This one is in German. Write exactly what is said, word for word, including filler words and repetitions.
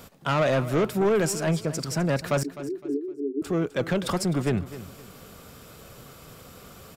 Aber er wird wohl, das ist eigentlich ganz interessant, er hat quasi, er könnte trotzdem gewinnen.